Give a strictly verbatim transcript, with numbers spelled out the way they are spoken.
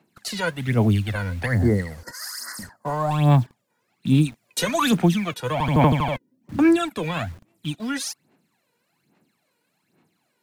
청취자들이라고 얘기를 하는데 예. 어, 이 제목에서 보신 것처럼 삼 년 동안 이 울산